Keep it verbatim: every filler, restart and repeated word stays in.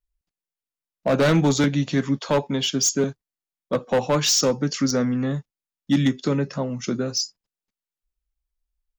آدم بزرگی که رو تاپ نشسته و پاهاش ثابت رو زمینه یه لیپتون تموم شده است.